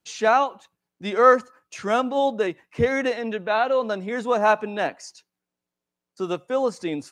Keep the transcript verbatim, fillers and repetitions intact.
shout. The earth trembled. They carried it into battle. And then here's what happened next. So the Philistines